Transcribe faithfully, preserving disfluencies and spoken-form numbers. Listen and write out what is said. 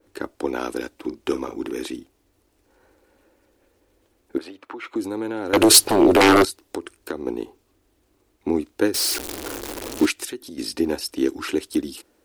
Ka po návratu doma u dveří. Vzít pušku znamená radostnou událost pod kamny. Můj pes, už třetí z dynastie ušlechtilých,